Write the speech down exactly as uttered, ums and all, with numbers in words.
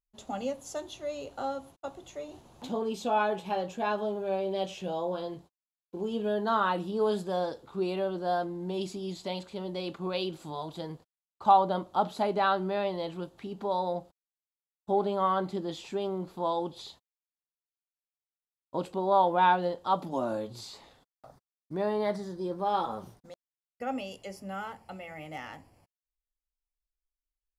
twentieth century of puppetry? Tony Sarge had a traveling marionette show, and believe it or not, he was the creator of the Macy's Thanksgiving Day Parade floats and called them upside-down marionettes with people holding on to the string floats, floats below rather than upwards. Marionettes is the above. Gummy is not a marionette.